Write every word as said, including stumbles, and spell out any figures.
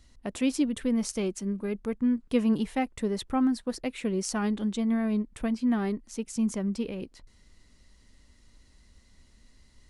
A treaty between the States and Great Britain giving effect to this promise was actually signed on January twenty-ninth, sixteen seventy-eight.